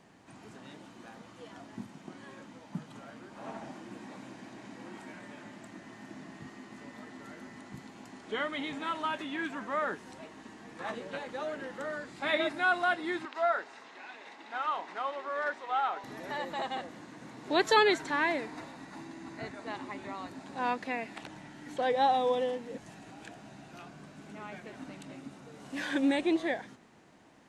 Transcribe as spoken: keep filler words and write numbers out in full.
Jeremy, he's not allowed to use reverse. He can't go in reverse. Hey, he's not allowed to use reverse. No, no reverse allowed. What's on his tire? It's uh, hydraulic. Oh, okay. It's like, uh-oh, what is it? No, I said the same thing. Making sure.